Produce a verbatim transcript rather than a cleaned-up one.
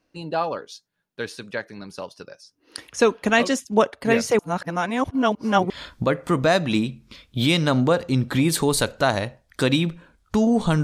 million dollars they're subjecting themselves to this. So can I just what can yes. I just say no no but probably ये number increase हो सकता है करीब two hundred